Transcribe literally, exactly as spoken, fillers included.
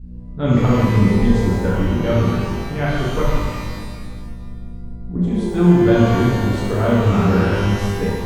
I'm coming from the Useless Deputy Governor. He asked a question. Would you still venture to describe another